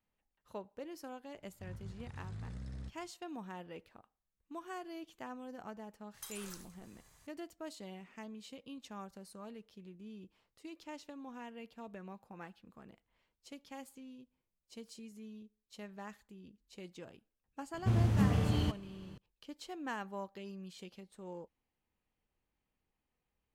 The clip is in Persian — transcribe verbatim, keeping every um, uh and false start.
خب بریم سراغ استراتژی اول، کشف محرک ها. محرک در مورد عادت ها خیلی مهمه. یادت باشه همیشه این چهار تا سوال کلیدی توی کشف محرک ها به ما کمک میکنه. چه کسی، چه چیزی، چه وقتی، چه جایی. مثلا باید بررسی کنی که چه مواقعی میشه که تو